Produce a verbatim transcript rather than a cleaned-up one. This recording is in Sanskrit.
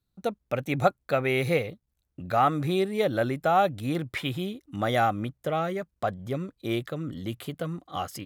अत्यन्तप्रतिभक्कवेः गाम्भीर्यललितागीर्भिः मया मित्राय पद्यम् एकं लिखितम् आसीत् ।